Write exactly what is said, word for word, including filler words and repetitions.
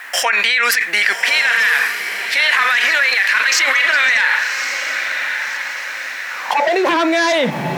คนที่รู้สึกดีคือพี่นะฮะที่ทำอะไรที่ตัวเองอยากทำในชีวิตเลยอ่ะเขาไม่ได้ทำไง